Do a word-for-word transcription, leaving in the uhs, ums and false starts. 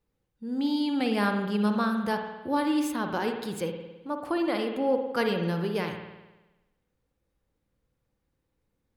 ꯃꯤ ꯃꯌꯥꯝꯒꯤ ꯃꯃꯥꯡꯗ ꯋꯥꯔꯤ ꯁꯥꯕ ꯑꯩ ꯀꯤꯖꯩ꯫ ꯃꯈꯣꯏꯅ ꯑꯩꯕꯨ ꯀꯔꯦꯝꯅꯕ ꯌꯥꯏ꯫